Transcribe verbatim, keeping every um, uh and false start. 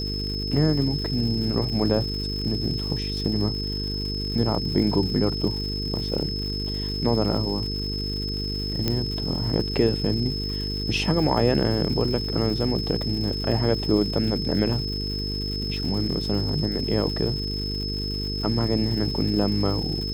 يعني ممكن نروح مولات، نخش سينما، نلعب بينجو، بلياردو مثلا، نقعد على قهوة. يعني هي بتبقى حاجات كده فاهمني، مش حاجة معينة. بقولك انا زي ما قلتلك ان اي حاجة بتيجي قدامنا بنعملها، مش مهم مثلا هنعمل ايه او كده، اهم حاجة ان احنا نكون لمة و